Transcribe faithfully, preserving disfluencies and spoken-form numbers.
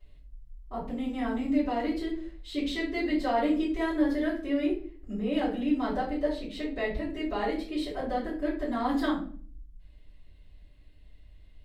अपने ञ्याणे दे बारे च शिक्षक दे बिचारें गी ध्याना च रखदे होई, में अगली माता पिता शिक्षक बैठक दे बारे च किश हद्दा तगर तनाऽ च आं।